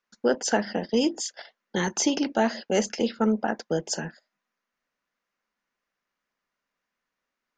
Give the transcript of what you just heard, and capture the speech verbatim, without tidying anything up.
Wurzacher Ritz nahe Ziegelbach westlich von Bad Wurzach.